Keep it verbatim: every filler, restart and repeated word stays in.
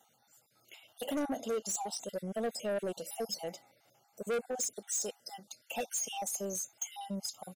Economically exhausted and militarily defeated, the rebels accepted Caxias's terms of